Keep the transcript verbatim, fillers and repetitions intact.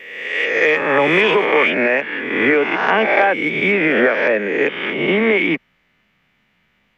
Ε, νομίζω πως ναι, διότι αν κάτι ήδη διαφαίνεται, είναι η